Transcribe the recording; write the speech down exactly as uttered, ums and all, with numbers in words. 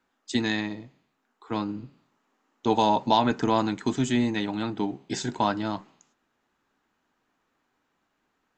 진의 그런 너가 마음에 들어하는 교수진의 영향도 있을 거 아니야.